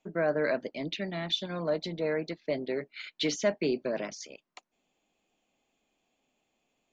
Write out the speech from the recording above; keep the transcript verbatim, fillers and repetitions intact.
the brother of the international legendary defender Giuseppe Baresi.